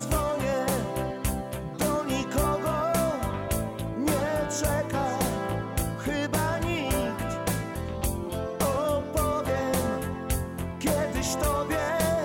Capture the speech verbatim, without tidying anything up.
Dzwonię do nikogo, nie czeka chyba nikt. Opowiem kiedyś tobie